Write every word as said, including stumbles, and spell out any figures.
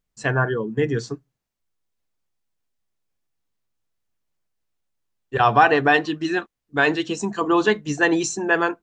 senaryo oldu. Ne diyorsun? Ya var ya bence bizim bence kesin kabul olacak. Bizden iyisin demen